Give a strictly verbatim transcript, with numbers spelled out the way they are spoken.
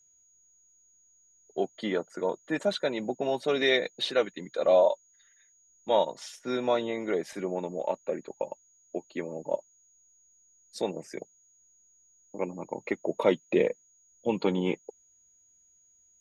大きいやつが。で、確かに僕もそれで調べてみたら、まあ、数万円ぐらいするものもあったりとか、大きいものが。そうなんですよ。だからなんか結構買いって、本当に